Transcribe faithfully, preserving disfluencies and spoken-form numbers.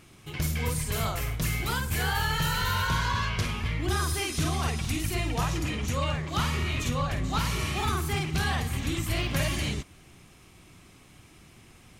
What's up? What's up? When I say George, you say Washington George. Washington George. Washington. When I say Buzz, you say President.